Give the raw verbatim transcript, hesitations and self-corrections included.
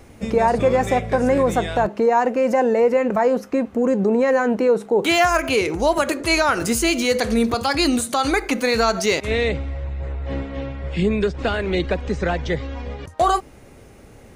केआरके जैसा एक्टर नहीं हो सकता। केआरके इज अ लेजेंड भाई, उसकी पूरी दुनिया जानती है उसको। केआरके वो भटकते गांड जिसे ये तक नहीं पता कि हिंदुस्तान में कितने राज्य हैं। हिंदुस्तान में इकतीस राज्य और